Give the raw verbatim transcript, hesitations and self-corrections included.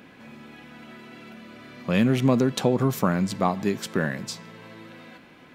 Leander's mother told her friends about the experience.